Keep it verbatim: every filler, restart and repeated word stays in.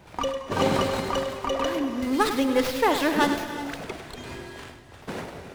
I'm loving this treasure hunt.